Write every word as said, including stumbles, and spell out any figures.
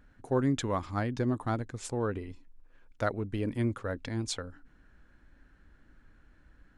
According to a high democratic authority, that would be an incorrect answer.